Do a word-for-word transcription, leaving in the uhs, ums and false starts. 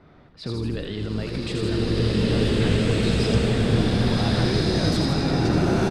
isagoo weliba ciidamo ay ka joogaan